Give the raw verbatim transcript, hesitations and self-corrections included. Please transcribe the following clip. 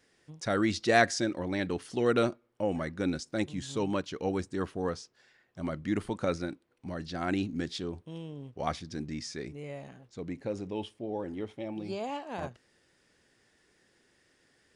Tyrese Jackson, Orlando, Florida. Oh, my goodness. Thank mm-hmm. you so much. You're always there for us. And my beautiful cousin, Marjani Mitchell, mm. Washington, D C Yeah. So because of those four and your family. Yeah.